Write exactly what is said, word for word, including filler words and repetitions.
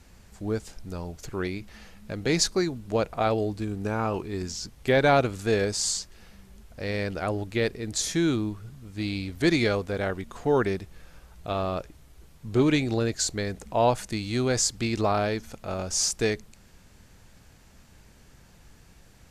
with GNOME three. And basically what I will do now is get out of this and I will get into the video that I recorded uh, booting Linux Mint off the U S B Live uh, stick